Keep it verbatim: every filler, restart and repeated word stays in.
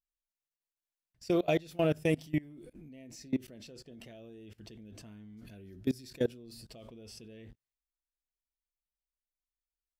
So I just want to thank you, Nancy, Francesca, and Callie, for taking the time out of your busy schedules to talk with us today.